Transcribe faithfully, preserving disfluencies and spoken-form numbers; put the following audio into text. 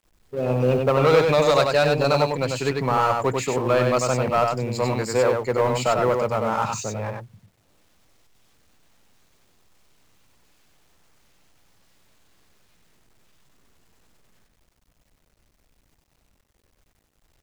يعني انت من وجهة نظرك يعني ان انا ممكن اشترك مع كوتش اونلاين مثلا يبعت لي نظام غذائي وكده وامشي عليه واتابع احسن يعني.